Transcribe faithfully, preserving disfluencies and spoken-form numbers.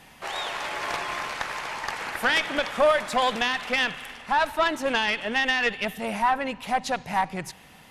Frank McCourt told Matt Kemp, "Have fun tonight," and then added, "If they have any ketchup packets,